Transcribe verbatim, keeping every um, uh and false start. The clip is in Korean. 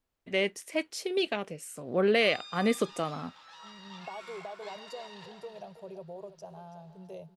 내 새 취미가 됐어. 원래 안 했었잖아. 음음. 나도, 나도 완전 운동이랑 거리가 멀었잖아. 근데